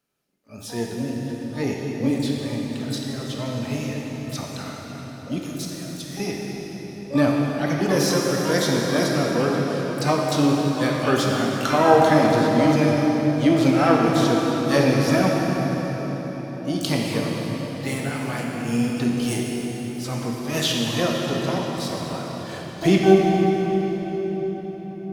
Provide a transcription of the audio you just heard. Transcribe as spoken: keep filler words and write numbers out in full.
and said to me, hey, Mitch, man, you gotta stay out your own head sometimes. You gotta stay out your head. Now, I can do that self-reflection. If that's not working, talk to that person. Carl Kane, just using, using our relationship as an example. He can't help me. Then I might need to get some professional help to talk to somebody. People